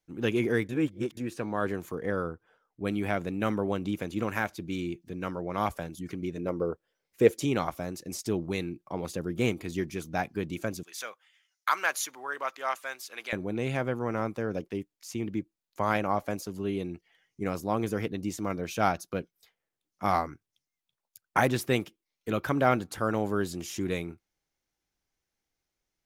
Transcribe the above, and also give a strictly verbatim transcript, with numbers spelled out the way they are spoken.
like or give you some margin for error when you have the number one defense. You don't have to be the number one offense. You can be the number fifteen offense and still win almost every game because you're just that good defensively. So I'm not super worried about the offense. And again, when they have everyone on there, like they seem to be fine offensively, and you know, as long as they're hitting a decent amount of their shots. But um, I just think it'll come down to turnovers and shooting.